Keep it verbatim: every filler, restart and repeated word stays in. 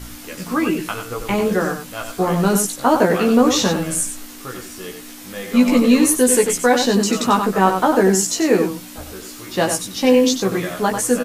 grief, anger, or most other emotions. You can use this expression to talk about others too. Just change the reflexive